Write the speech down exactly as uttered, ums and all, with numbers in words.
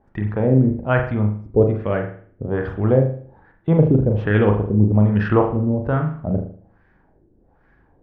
תתקיים עם אייטיונס, ספוטיפיי וכו'. אם יש לכם שאלות, אתם מוזמנים לשלוח לנו אותן.